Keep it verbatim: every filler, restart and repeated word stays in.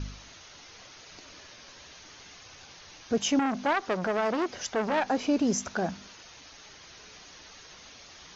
Почему папа говорит, что я аферистка?